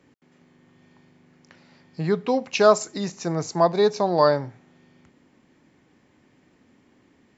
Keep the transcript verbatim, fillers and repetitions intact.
ютуб час истины смотреть онлайн